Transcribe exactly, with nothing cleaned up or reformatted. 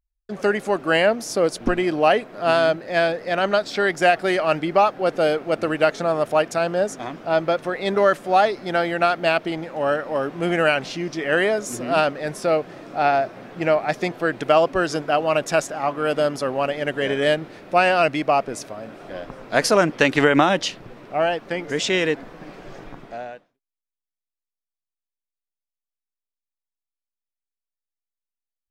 thirty-four grams, so it's pretty light, um, and, and I'm not sure exactly on Bebop what the what the reduction on the flight time is, uh-huh. um, but for indoor flight, you know, you're not mapping or, or moving around huge areas, mm-hmm. um, and so uh, you know, I think for developers that want to test algorithms or want to integrate yeah. it in, flying on a Bebop is fine. Okay. Excellent, thank you very much. All right, thanks. Appreciate it. Uh,